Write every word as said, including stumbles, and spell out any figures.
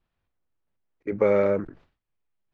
يبقى